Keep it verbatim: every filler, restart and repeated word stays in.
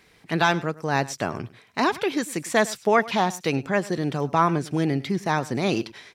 And I'm Brooke Gladstone. After his success forecasting President Obama's win in two thousand eight,